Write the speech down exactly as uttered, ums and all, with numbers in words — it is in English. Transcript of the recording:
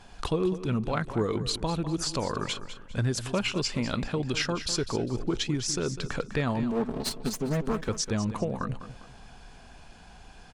clothed in a black robe spotted with stars, and his fleshless hand held the sharp sickle with which he is said to cut down mortals as the reaper cuts down corn.